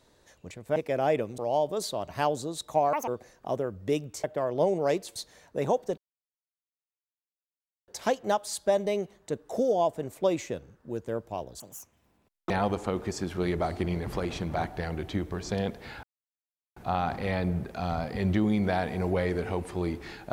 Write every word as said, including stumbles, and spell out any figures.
which are ticket items for all of us on houses, cars, or other big ticket our loan rates. They hope that tighten up spending to cool off inflation with their policies. Now the focus is really about getting inflation back down to two percent uh, and, uh, and doing that in a way that hopefully uh,